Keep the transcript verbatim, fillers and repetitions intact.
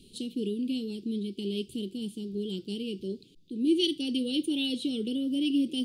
फिरवून घ्यावात म्हणजे त्याला एक सारखा असा गोल आकार येतो. तुम्ही जर का दिवाळी फराळाची ऑर्डर वगैरे घेत